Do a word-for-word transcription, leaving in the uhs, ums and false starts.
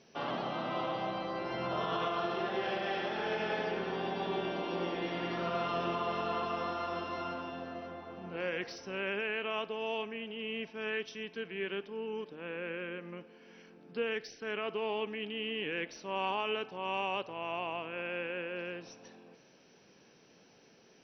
Dextera Domini fecit virtutem, dextera Domini exaltata est.